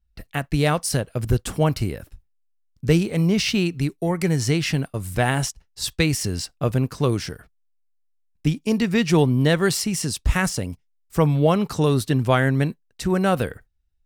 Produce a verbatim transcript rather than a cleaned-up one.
at the outset of the twentieth. They initiate the organization of vast spaces of enclosure. The individual never ceases passing from one closed environment to another,